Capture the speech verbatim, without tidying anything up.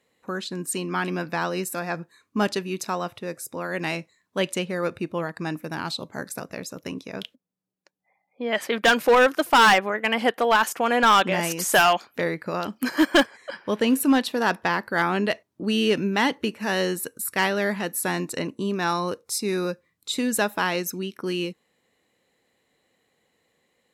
portion seen Monument Valley, so I have much of Utah left to explore, and I like to hear what people recommend for the national parks out there, so thank you. Yes, we've done four of the five. We're going to hit the last one in August. Nice. So very cool. Well, thanks so much for that background. We met because Skylar had sent an email to Choose F I's weekly